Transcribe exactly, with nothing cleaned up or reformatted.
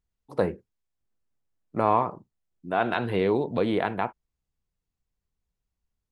tiền. Đó, anh anh hiểu, bởi vì anh đã